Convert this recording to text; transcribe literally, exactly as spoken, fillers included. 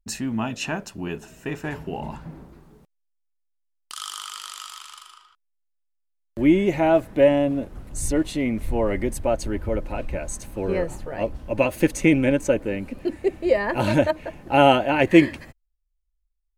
To my chat with Feifei Huo. We have been searching for a good spot to record a podcast for yes, right. a, about fifteen minutes, I think. yeah. uh, uh, I think